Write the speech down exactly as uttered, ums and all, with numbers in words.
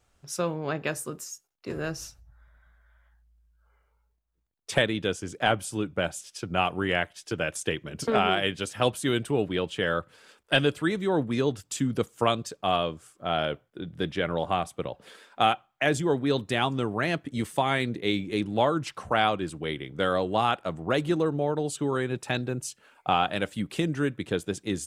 So I guess let's do this. Teddy does his absolute best to not react to that statement. Mm-hmm. Uh, it just helps you into a wheelchair. And the three of you are wheeled to the front of uh, the general hospital. Uh, as you are wheeled down the ramp, you find a, a large crowd is waiting. There are a lot of regular mortals who are in attendance uh, and a few kindred, because this is